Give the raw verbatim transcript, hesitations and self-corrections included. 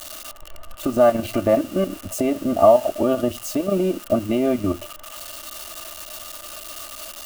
Zu seinen Studenten zählten auch Ulrich Zwingli und Leo Jud.